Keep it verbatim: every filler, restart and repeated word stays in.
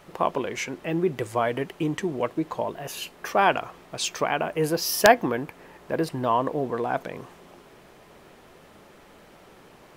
population and we divide it into what we call a strata. A strata is a segment that is non-overlapping.